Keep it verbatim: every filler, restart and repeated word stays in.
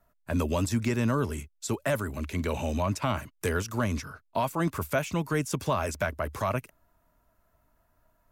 And the ones who get in early so everyone can go home on time. There's Grainger, offering professional-grade supplies backed by product